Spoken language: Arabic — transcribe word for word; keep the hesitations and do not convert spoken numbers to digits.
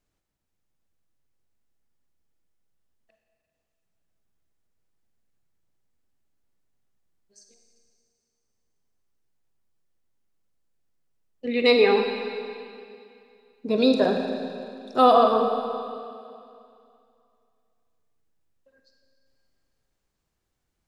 اليوناني اه. جميلة. اه اه اه.